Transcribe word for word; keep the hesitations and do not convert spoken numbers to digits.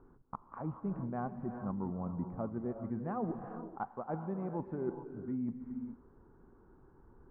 I think math hits number one because of it, because now I, I've been able to be